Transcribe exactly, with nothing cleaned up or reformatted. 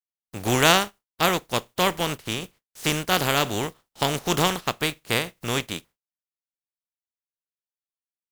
গোড়া আৰু কট্টৰপন্থী চিন্তাধাৰাবোৰ সংশোধন সাপেক্ষে নৈতিক।